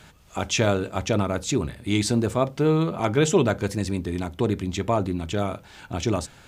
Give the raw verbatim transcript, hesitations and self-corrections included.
acea, acea narațiune. Ei sunt de fapt agresorul, dacă țineți minte, din actorii principali din acea, acel